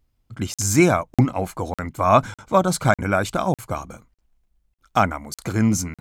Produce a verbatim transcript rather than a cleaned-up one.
wirklich sehr unaufgeräumt war, war das keine leichte Aufgabe. Anna muss grinsen,